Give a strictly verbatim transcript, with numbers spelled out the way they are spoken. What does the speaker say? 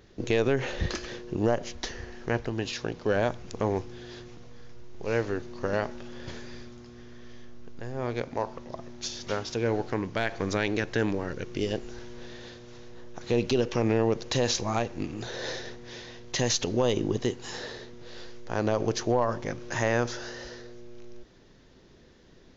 together and wrapped, wrapped them in shrink wrap on whatever crap. But now I got marker lights. Now I still gotta work on the back ones. I ain't got them wired up yet. I gotta get up on there with the test light and test away with it. Find out which wire I gotta have.